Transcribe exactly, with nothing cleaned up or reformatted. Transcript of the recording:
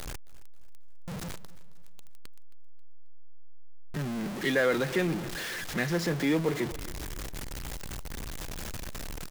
Y la verdad es que me hace sentido porque